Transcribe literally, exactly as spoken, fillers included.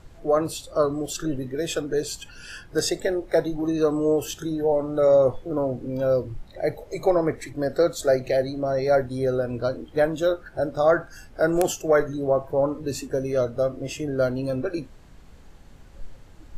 Ones are mostly regression based. The second categories are mostly on uh, you know uh, econometric methods like ARIMA, A R D L and Ganger. And third and most widely worked on basically are the machine learning and the deep